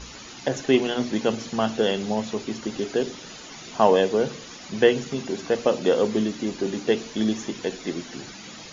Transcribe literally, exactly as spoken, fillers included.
As criminals become smarter and more sophisticated, however, banks need to step up their ability to detect illicit activity.